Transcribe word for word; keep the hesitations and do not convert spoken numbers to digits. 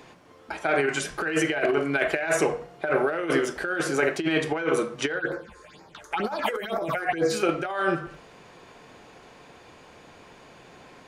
I thought he was just a crazy guy that lived in that castle. Had a rose, he was cursed, he was like a teenage boy that was a jerk. I'm not giving up on the fact that it's just a darn